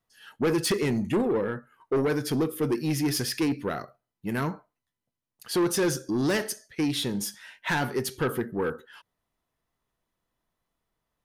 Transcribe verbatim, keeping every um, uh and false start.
whether to endure or whether to look for the easiest escape route, you know? So it says, let patience have its perfect work.